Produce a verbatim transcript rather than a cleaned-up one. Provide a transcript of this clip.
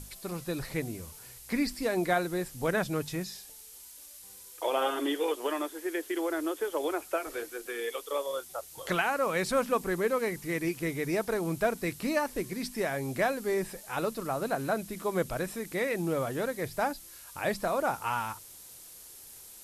Monstruos del genio. Cristian Gálvez, buenas noches. Hola amigos, bueno, no sé si decir buenas noches o buenas tardes desde el otro lado del charco. Claro, eso es lo primero que, que, que quería preguntarte. ¿Qué hace Cristian Gálvez al otro lado del Atlántico? Me parece que en Nueva York estás a esta hora. A...